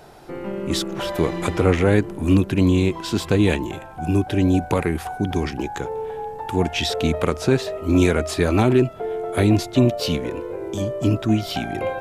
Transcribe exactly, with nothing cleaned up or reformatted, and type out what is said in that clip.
Искусство отражает внутреннее состояние, внутренний порыв художника. Творческий процесс не рационален, а инстинктивен и интуитивен.